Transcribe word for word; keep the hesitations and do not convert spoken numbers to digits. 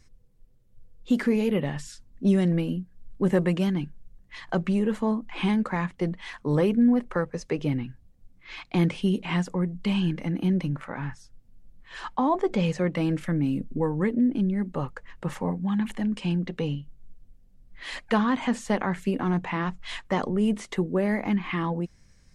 He created us, you and me, with a beginning, a beautiful, handcrafted, laden with purpose beginning, and He has ordained an ending for us. All the days ordained for me were written in your book before one of them came to be. God has set our feet on a path that leads to where and how we